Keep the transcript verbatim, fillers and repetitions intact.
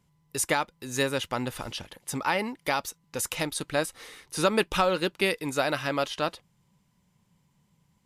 Es gab sehr, sehr spannende Veranstaltungen. Zum einen gab es das Camp Suples zusammen mit Paul Ripke in seiner Heimatstadt.